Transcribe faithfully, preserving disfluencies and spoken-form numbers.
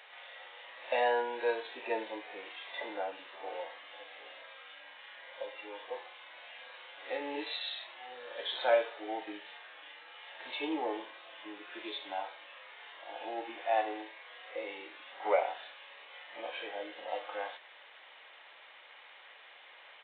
And uh, this begins on page two ninety-four of your book. And this uh, exercise will be continuing from the previous map, uh, and we'll be adding a graph. I'm not sure how you can add graphs.